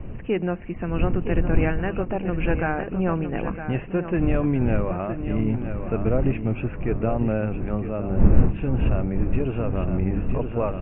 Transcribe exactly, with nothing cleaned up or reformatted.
Wszystkie jednostki samorządu terytorialnego Tarnobrzega nie ominęła. Niestety nie ominęła i zebraliśmy wszystkie dane związane z czynszami, z dzierżawami, z opłatami.